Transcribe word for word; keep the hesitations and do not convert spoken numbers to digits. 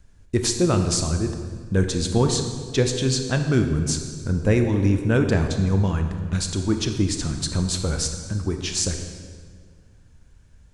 If still undecided, note his voice, gestures, and movements, and they will leave no doubt in your mind as to which of these types comes first and which second.